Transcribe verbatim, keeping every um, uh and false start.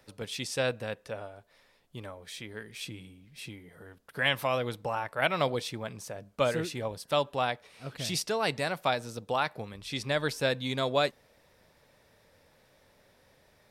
But she said that, uh, you know, she her, she she her grandfather was black, or I don't know what she went and said, but so, or she always felt black. Okay. She still identifies as a black woman. She's never said, you know what?